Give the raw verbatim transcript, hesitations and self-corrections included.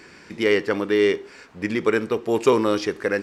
याच्यामध्ये दिल्लीपर्यंत पोहोचवणं, शेतकऱ्यांच्या